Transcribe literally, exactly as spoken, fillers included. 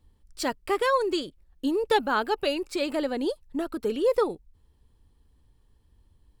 చక్కగా ఉంది. ఇంత బాగా పెయింట్ చేయగలవని నాకు తెలియదు.